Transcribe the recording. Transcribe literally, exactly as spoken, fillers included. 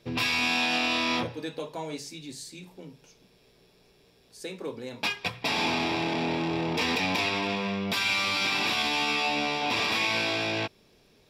Vai poder tocar um A C D C com... sem problema.